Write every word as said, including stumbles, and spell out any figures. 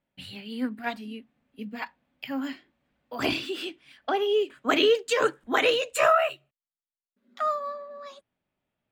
You brought you you brought what are you what are you what are you do what are you doing? Oh,